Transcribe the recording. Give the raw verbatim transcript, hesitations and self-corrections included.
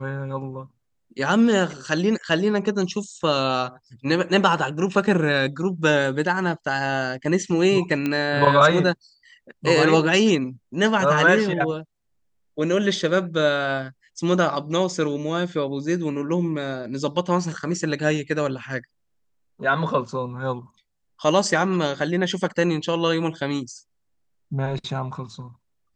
يلا. يا عم خلينا خلينا كده نشوف، آه، نب- نبعت على الجروب. فاكر الجروب بتاعنا بتاع كان اسمه ايه؟ كان آه، اسمه الوضعين. ده آه، الوضعين. الواجعين. نبعت اه عليه ماشي يعني. و... ونقول للشباب آه، اسمه ده عبد ناصر وموافي وابو زيد، ونقول لهم آه، نظبطها مثلا الخميس اللي جاي كده ولا حاجة. يا عم خلصان يلا. خلاص يا عم، خلينا اشوفك تاني ان شاء الله يوم الخميس. ماشي يا عم خلصان.